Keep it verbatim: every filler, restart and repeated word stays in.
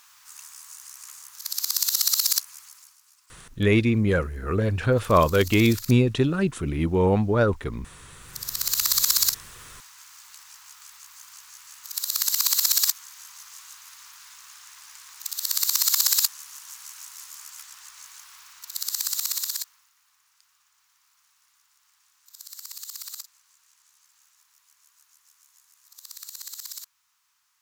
Lady Muriel and her father gave me a delightfully warm welcome.